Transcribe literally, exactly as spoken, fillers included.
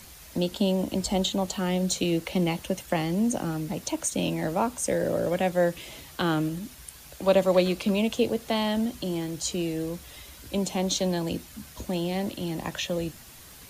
making intentional time to connect with friends um, by texting or Voxer or whatever, um, whatever way you communicate with them, and to intentionally plan and actually